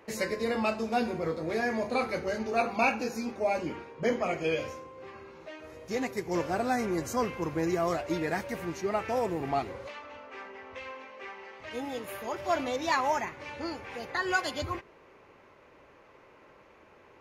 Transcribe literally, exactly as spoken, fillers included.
Sé que tienen más de un año, pero te voy a demostrar que pueden durar más de cinco años. Ven para que veas. Tienes que colocarlas en el sol por media hora y verás que funciona todo normal. En el sol por media hora. ¿Qué estás loca? ¿Qué